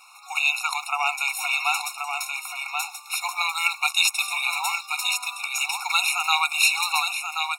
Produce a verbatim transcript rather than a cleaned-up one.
Oients de contrabanda i Falimà, contrabanda i Falimà. Soc l'Albert Batista Trigador, Batista Trigador. I comença una nova edició, comença una nova